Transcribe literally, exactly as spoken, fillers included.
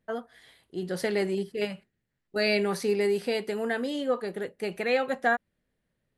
Y entonces le dije, bueno, sí, le dije, tengo un amigo que, cre- que creo que está